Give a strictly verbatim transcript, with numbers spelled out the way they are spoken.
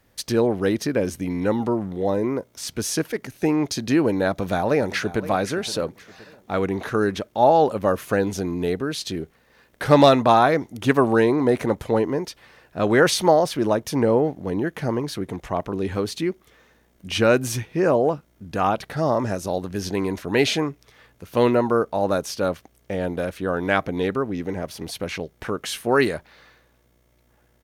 Still rated as the number one specific thing to do in Napa Valley on TripAdvisor. So I would encourage all of our friends and neighbors to come on by, give a ring, make an appointment. Uh, we are small, so we'd like to know when you're coming so we can properly host you. Judds Hill dot com has all the visiting information, the phone number, all that stuff. And uh, if you're a Napa neighbor, we even have some special perks for you.